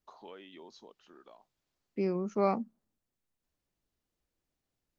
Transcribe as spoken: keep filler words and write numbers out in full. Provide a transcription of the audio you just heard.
可以有所知道。比如说，